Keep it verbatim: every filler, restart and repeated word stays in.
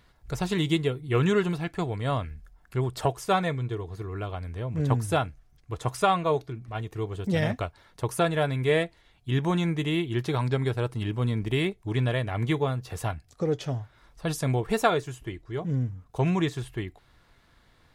그러니까 사실 이게 이제 연유를 좀 살펴보면 결국 적산의 문제로 거슬러 올라가는데요. 뭐 음. 적산, 뭐 적산 가옥들 많이 들어보셨잖아요. 예. 그러니까 적산이라는 게 일본인들이 일제강점기에 살았던 일본인들이 우리나라에 남기고 한 재산. 그렇죠. 사실상 뭐 회사가 있을 수도 있고요. 음. 건물이 있을 수도 있고.